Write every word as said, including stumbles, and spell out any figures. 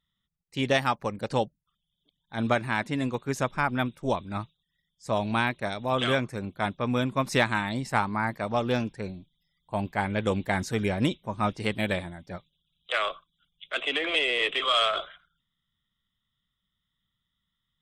ที่ได้รับผลกระทบอันปัญหาที่หนึ่งก็คือสภาพน้ำท่วมเนาะสองมาก็เว้าเรื่องถึงการประเมินความเสียหายสามมาก็เว้าเรื่องถึงของการระดมการช่วยเหลือนี่พวกเฮาจะเฮ็ดแนวใดหั่นน่ะเจ้าเจ้าอันที่หนึ่งนี่ที่ว่า